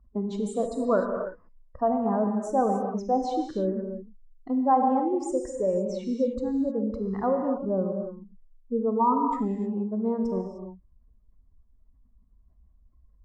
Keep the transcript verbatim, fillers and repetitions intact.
Then she set to work, cutting out and sewing as best she could, and by the end of six days she had turned it into an elegant robe, with a long train and a mantle.